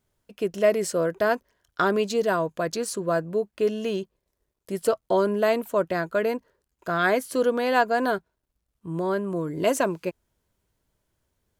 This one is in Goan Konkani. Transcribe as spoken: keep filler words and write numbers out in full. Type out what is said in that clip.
अमेरिकेंतल्या रिसॉर्टांत आमी जी रावपाची सुवात बूक केल्ली तिचो ऑनलायन फोट्यांकडेन कांयच सुरमेळ लागना. मन मोडलें सामकें.